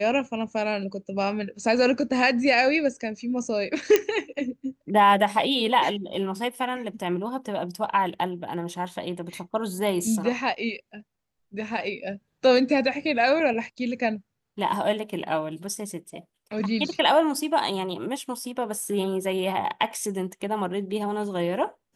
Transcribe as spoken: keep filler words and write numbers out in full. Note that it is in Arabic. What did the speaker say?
صغيرة، فانا فعلا اللي كنت بعمل، بس عايزة اقول كنت هادية قوي، بس كان في مصايب. ده ده حقيقي، لا ال- المصايب فعلا اللي بتعملوها بتبقى بتوقع القلب. انا مش عارفة ايه ده، بتفكروا ازاي دي الصراحة. حقيقة، دي حقيقة. طب انت هتحكي الاول ولا احكي لك انا؟ لا هقول لك الاول، بصي يا ستي. هحكي قوليلي. لك الاول مصيبة، يعني مش مصيبة بس يعني زي اكسيدنت كده مريت بيها وانا صغيرة.